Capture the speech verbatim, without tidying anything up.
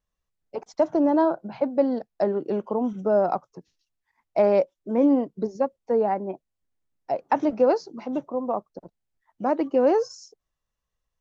اكتشفت ان انا بحب ال- ال- الكرومب اكتر. آه، من بالظبط يعني. آه، قبل الجواز بحب الكرومب اكتر. بعد الجواز